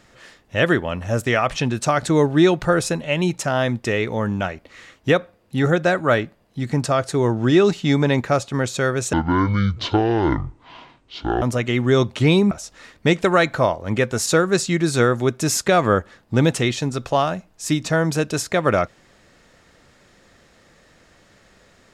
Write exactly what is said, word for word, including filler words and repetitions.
Everyone has the option to talk to a real person anytime, day or night. Yep, you heard that right. You can talk to a real human in customer service at any time. Sounds like a real game. Make the right call and get the service you deserve with Discover. Limitations apply. See terms at discover dot com.